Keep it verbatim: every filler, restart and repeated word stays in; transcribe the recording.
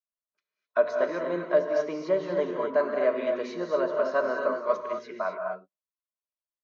Exteriorment es distingeix una important rehabilitació de les façanes del cos principal.